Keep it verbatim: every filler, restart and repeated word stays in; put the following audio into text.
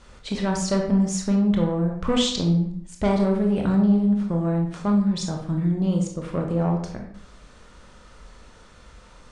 She thrust open the swing door, pushed in, sped over the uneven floor, and flung herself on her knees before the altar.